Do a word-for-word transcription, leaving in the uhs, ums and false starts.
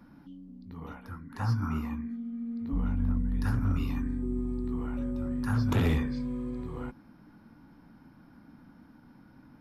Duerme tan bien, duerme tan bien, duerme tan bien.